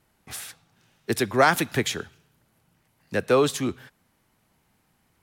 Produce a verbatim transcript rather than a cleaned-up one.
It's a graphic picture that those who